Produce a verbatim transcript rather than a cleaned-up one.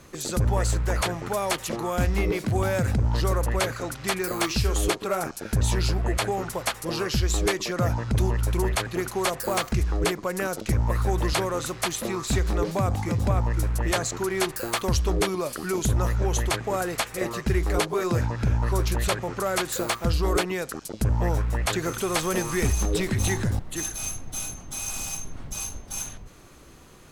Запасы Дахумпау, Тигуанини Пуэр. Жора поехал к дилеру еще с утра. Сижу у компа, уже шесть вечера. Тут труд, три куропатки в непонятке. Походу Жора запустил всех на бабки, бабки. Я скурил то, что было, плюс на хвост упали эти три кобылы. Хочется поправиться, а Жоры нет. О, тихо, кто-то звонит в дверь. Тихо, тихо, тихо.